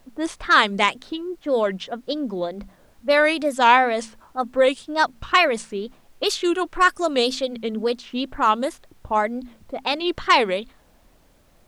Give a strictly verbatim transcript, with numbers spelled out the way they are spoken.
this time that King George of England, very desirous of breaking up piracy, issued a proclamation in which he promised pardon to any pirate